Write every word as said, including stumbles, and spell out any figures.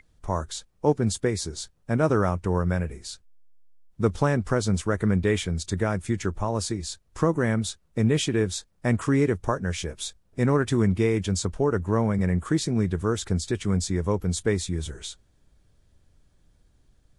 parks, open spaces, and other outdoor amenities. The plan presents recommendations to guide future policies, programs, initiatives, and creative partnerships, in order to engage and support a growing and increasingly diverse constituency of open space users.